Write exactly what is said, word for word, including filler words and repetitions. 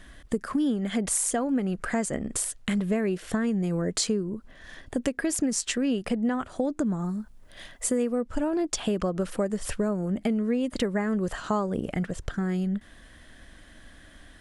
The Queen had so many presents, and very fine they were too, that the Christmas tree could not hold them all. So they were put on a table before the throne and wreathed around with holly and with pine.